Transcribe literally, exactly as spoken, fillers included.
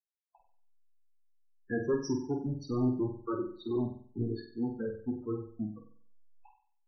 Ersetzen Gruppenzwang durch Tradition, um das Kennzeichen vollständig.